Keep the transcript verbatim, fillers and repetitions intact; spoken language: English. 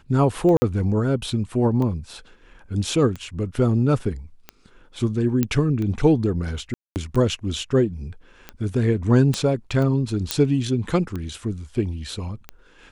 Now four of them were absent four months, and searched, but found nothing. So they returned and told their master, whose breast was straitened, that they had ransacked towns and cities and countries for the thing he sought.